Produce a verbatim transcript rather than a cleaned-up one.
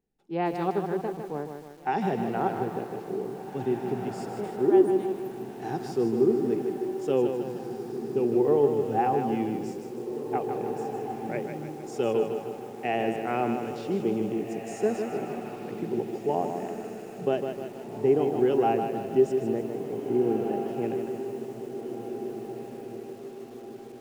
Yeah, yeah y'all ever heard that before? I had not heard that before, but it could be true. Absolutely. So the world values outcomes, right? So as I'm achieving and being successful, like, people applaud that, but they don't realize the disconnect, the feeling that can occur.